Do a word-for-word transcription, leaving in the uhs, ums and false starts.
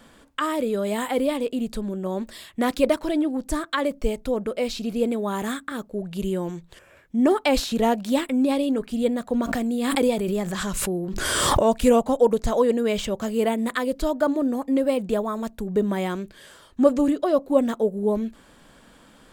arĩoya rĩarĩ iritũ mũno na akĩenda kũrĩnyuguta arĩte tondũ eciririe nĩ wara akungirio. No eciragia nĩ arĩinũkirie na kũmakania rĩarĩ rĩa thahabu. O kĩroko ũndũ ta ũyũ nĩ wecokagĩra na agĩtonga mũno nĩ wendia wa matumbĩ maya. Mũthuri ũyũ kuona ũguo